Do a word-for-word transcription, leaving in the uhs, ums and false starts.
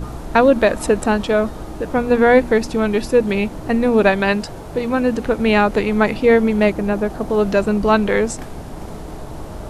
I would bet, said Sancho, that from the very first you understood me, and knew what I meant, but you wanted to put me out that you might hear me make another couple of dozen blunders.